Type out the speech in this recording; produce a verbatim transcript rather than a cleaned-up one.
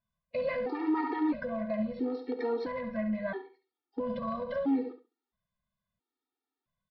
El alcohol mata microorganismos que causan enfermedades, junto a otros microorganismos.